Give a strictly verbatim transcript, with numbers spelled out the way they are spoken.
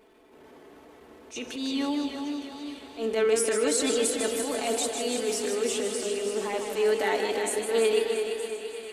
G P U and the resolution is the full H D resolution, so you have feel that it is really